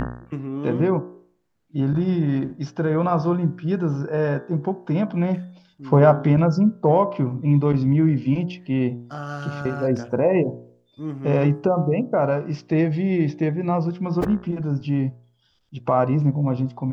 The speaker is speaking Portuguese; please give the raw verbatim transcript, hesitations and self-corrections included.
Uhum. Entendeu? Ele estreou nas Olimpíadas é, tem pouco tempo, né? Foi apenas em Tóquio, em dois mil e vinte, que, que fez Ah, a tá. estreia. É, e Uhum. também, cara, esteve, esteve nas últimas Olimpíadas de, de Paris, né? Como a gente